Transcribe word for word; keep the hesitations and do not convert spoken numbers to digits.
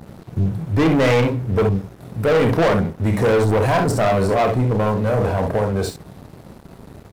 big name, but very important, because what happens, Tom, is a lot of people don't know how important this